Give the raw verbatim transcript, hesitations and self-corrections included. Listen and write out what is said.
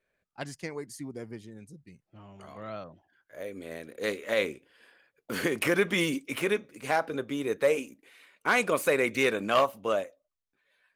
I just can't wait to see what that vision ends up being. Oh, bro. Hey, man. Hey, hey. Could it be, it could it happen to be that they, I ain't going to say they did enough, but